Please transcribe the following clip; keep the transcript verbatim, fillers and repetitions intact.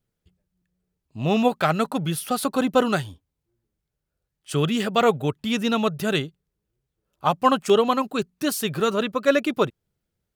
ମୁଁ ମୋ କାନକୁ ବିଶ୍ୱାସ କରିପାରୁ ନାହିଁ! ଚୋରି ହେବାର ଗୋଟିଏ ଦିନ ମଧ୍ୟରେ ଆପଣ ଚୋରମାନଙ୍କୁ ଏତେ ଶୀଘ୍ର ଧରିପକାଇଲେ କିପରି?